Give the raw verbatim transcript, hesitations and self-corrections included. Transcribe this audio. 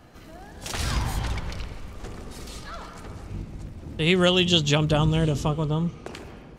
Did he really just jump down there to fuck with them?